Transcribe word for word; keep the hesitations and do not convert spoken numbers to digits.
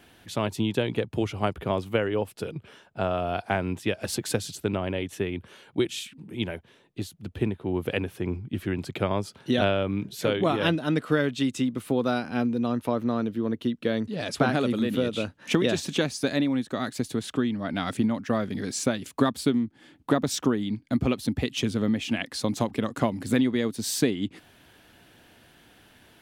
Exciting. You don't get Porsche hypercars very often. Uh, and yeah, a successor to the nine eighteen, which, you know, is the pinnacle of anything if you're into cars. Yeah. Um, so well, yeah. and and the Carrera G T before that, and the nine fifty-nine if you want to keep going. Yeah, it's one hell of a lineage. Further. Shall we yeah. just suggest that anyone who's got access to a screen right now, if you're not driving, if it's safe, grab some, grab a screen and pull up some pictures of Emission X on Top Gear dot com, because then you'll be able to see